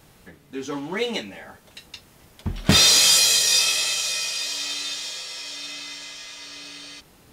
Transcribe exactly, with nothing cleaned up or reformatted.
There's a ring in there.